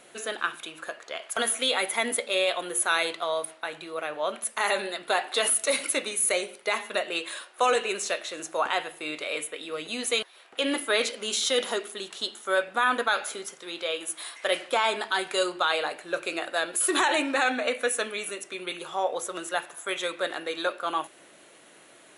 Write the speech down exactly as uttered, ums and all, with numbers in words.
after you've cooked it. Honestly, I tend to err on the side of I do what I want, um, but just to be safe, definitely follow the instructions for whatever food it is that you are using. In the fridge, these should hopefully keep for around about two to three days. But again, I go by like looking at them, smelling them. If for some reason it's been really hot or someone's left the fridge open and they look gone off